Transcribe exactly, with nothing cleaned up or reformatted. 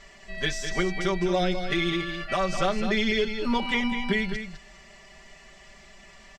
This will to blight thee, the Zandy smoking pig.